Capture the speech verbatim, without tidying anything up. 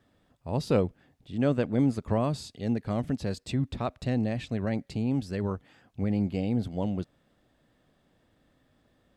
Also, did you know that women's lacrosse in the conference has two top ten nationally ranked teams? They were winning games. One was